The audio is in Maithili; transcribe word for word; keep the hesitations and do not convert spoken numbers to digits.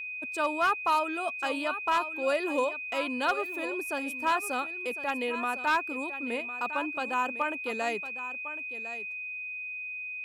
जोआ पाउलो अयप्पा कोएल्हो एहि नव फिल्म संस्थासँ एकटा निर्माताक रूपमे अपन पदार्पण कयलथि।